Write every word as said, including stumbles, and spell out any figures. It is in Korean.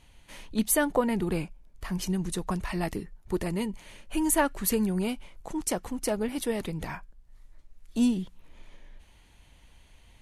입상권의 노래, 당신은 무조건 발라드보다는 행사 구색용의 쿵짝쿵짝을 해줘야 된다. 이.